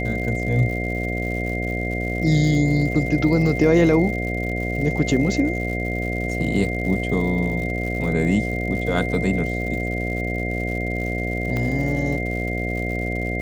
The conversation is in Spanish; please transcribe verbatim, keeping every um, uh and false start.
Las canciones. Y ponte tú cuando te vayas a la U, ¿no escuché música? Sí, escucho, como te dije, escucho harto Taylor Swift.